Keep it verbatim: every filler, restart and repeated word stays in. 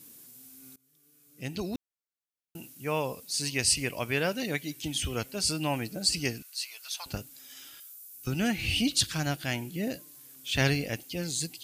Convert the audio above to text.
Endi u yo sizga sigir olib beradi yoki ikkinchi suratda siz nomingizdan sigir sigirni sotadi. Buni hech qanaqangi shariatga zid